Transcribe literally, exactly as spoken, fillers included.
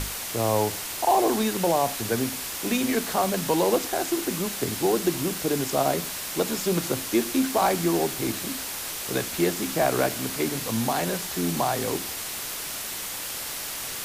So all are reasonable options. I mean, leave your comment below. Let's kind of see what the group thinks. What would the group put in this eye? Let's assume it's a fifty-five-year-old patient with a P S C cataract, and the patient's a minus two myope.